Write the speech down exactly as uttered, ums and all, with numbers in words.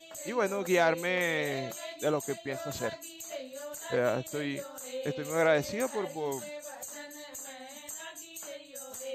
y bueno, guiarme de lo que pienso hacer. Eh, estoy, estoy muy agradecido por, por